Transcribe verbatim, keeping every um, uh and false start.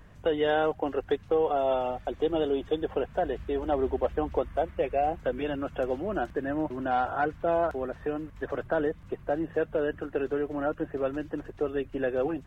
Ya con respecto a, al tema de los incendios forestales, que es una preocupación constante acá también en nuestra comuna. Tenemos una alta población de forestales que están insertas dentro del territorio comunal, principalmente en el sector de Quilacagüín.